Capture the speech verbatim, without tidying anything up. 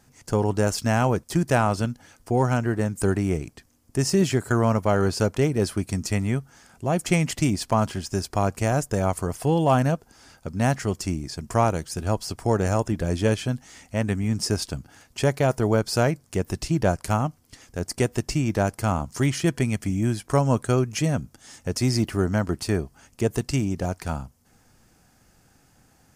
Total deaths now at two thousand four hundred thirty-eight. This is your coronavirus update as we continue. LifeChange Tea sponsors this podcast. They offer a full lineup of natural teas and products that help support a healthy digestion and immune system. Check out their website, get the tea dot com. That's get the tea dot com. Free shipping if you use promo code Jim. That's easy to remember too. get the tea dot com.